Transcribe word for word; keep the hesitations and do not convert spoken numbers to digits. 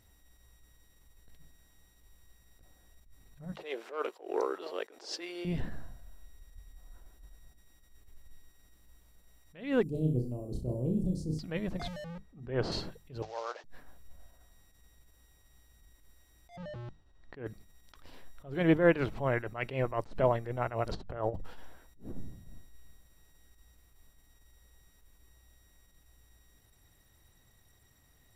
There aren't any vertical words I can see. Maybe the game doesn't know how to spell. Maybe it thinks this, maybe it thinks this is a word. Good. I was going to be very disappointed if my game about spelling did not know how to spell.